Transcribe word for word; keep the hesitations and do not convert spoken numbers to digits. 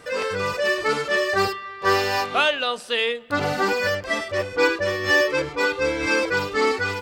Balancer.